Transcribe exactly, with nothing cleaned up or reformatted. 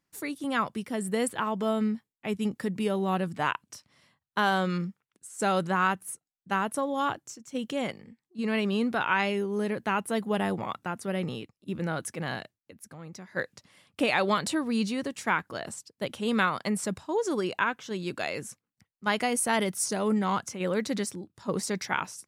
freaking out because this album, I think, could be a lot of that. Um, so that's that's a lot to take in. You know what I mean? But I literally, that's like what I want. That's what I need, even though it's gonna it's going to hurt. Okay, I want to read you the track list that came out, and supposedly, actually, you guys, like I said, it's so not tailored to just post a track